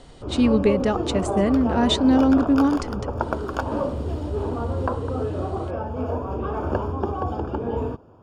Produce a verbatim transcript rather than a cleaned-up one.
She will be a duchess then, and I shall no longer be wanted.